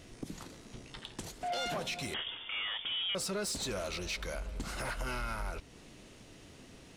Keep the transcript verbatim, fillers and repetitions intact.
Опачки. С растяжечка. Ха-ха.